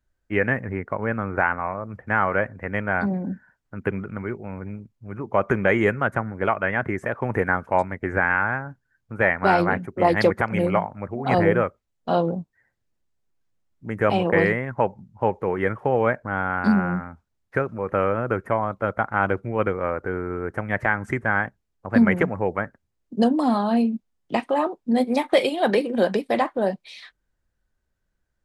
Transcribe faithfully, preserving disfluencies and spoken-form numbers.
Yến ấy thì cậu biết là giá nó thế nào đấy, thế nên là Ừ. từng ví dụ ví dụ có từng đấy Yến mà trong một cái lọ đấy nhá thì sẽ không thể nào có mấy cái giá rẻ mà vài vài chục nghìn vài hay một chục trăm nghìn một nghìn. lọ một hũ như thế Ừ. được. Ừ. Bình thường một Eo ơi. cái hộp hộp tổ yến khô ấy Ừ. mà trước bố tớ được cho tớ tạ à, được mua được ở từ trong Nha Trang ship ra ấy, nó phải mấy triệu Ừ. một hộp ấy. Đúng rồi, đắt lắm, nên nhắc tới Yến là biết là biết phải đắt rồi.